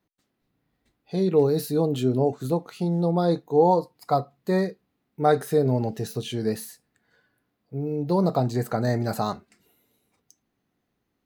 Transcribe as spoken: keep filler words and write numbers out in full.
ヘイロー エスよんじゅう の付属品のマイクを使ってマイク性能のテスト中です。んーどんな感じですかね、皆さん。